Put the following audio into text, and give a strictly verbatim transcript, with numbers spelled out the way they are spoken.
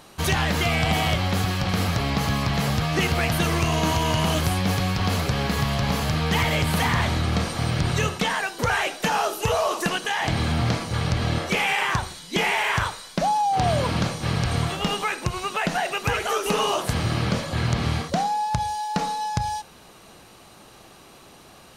Does it? He breaks the rules. Then he said, you gotta break those rules, Timothy. Yeah, yeah, woo. Break, break, break, break, break those rules.